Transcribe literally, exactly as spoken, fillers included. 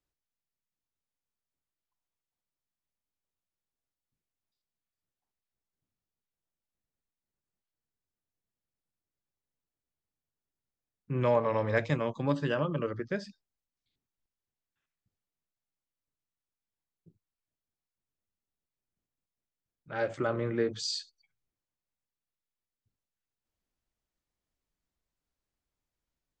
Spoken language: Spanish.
No, no, no, mira que no. ¿Cómo se llama? ¿Me lo repites? Ah, Flaming Lips.